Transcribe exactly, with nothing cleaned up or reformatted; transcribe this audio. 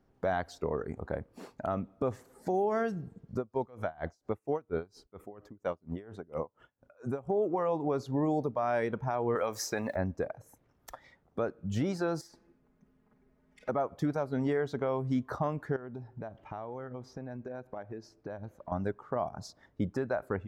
backstory, okay? Um, before the book of Acts, before this, before two thousand years ago, the whole world was ruled by the power of sin and death. But Jesus, about two thousand years ago, he conquered that power of sin and death by his death on the cross. He did that for